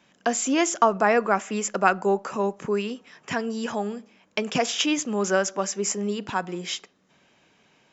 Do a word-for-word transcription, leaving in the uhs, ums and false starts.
a series of biographies about Goh Koh Pui Tan Yee Hong and Catchick Moses was recently published